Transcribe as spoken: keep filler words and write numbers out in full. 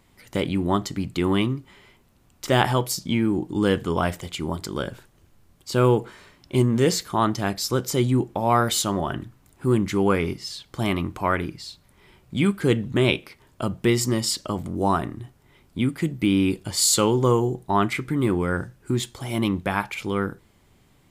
that you want to be doing, that helps you live the life that you want to live. So in this context, let's say you are someone who enjoys planning parties. You could make a business of one. You could be a solo entrepreneur who's planning bachelor